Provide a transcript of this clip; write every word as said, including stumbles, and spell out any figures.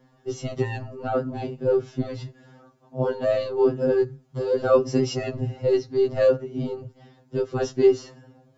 She did not make a future. Only what the accusation has been held in the first place.